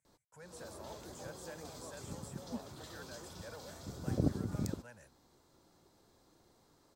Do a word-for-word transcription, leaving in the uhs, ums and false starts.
Princess Alta Jet setting essentials you'll want for your next getaway, like European linen.